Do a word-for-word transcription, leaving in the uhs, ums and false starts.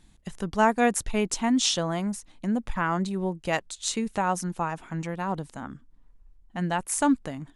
If the blackguards pay ten shillings in the pound, you will get two thousand five hundred out of them. And that's something.